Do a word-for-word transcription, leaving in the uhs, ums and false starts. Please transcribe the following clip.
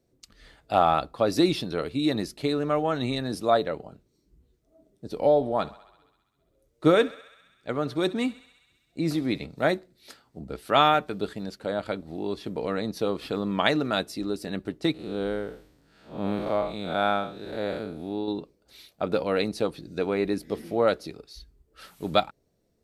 uh, causations are he and his kalim are one, and he and his light are one. It's all one. Good? Everyone's with me? Easy reading, right? And in particular, of the Or Ein Sof, the way it is before Atzilus.